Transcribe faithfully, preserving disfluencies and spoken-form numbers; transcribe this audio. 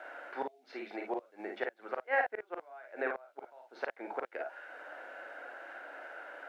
Braun season he won, and Jensen was like, yeah, it feels alright, and they were like, we're half a second quicker.